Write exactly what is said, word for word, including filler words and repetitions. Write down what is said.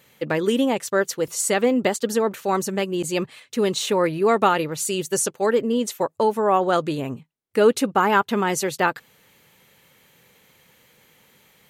by leading experts with seven best-absorbed forms of magnesium to ensure your body receives the support it needs for overall well-being. Go to bioptimizers dot com.